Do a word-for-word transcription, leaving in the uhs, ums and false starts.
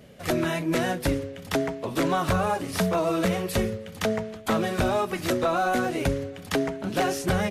A magnet too, although my heart is falling too. I'm in love with your body. Last night